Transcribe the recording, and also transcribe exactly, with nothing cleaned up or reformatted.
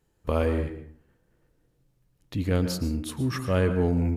bei die ganzen Zuschreibungen,